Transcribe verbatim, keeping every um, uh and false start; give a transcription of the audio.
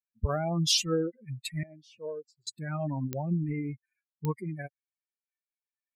brown shirt and tan shorts, is down on one knee looking at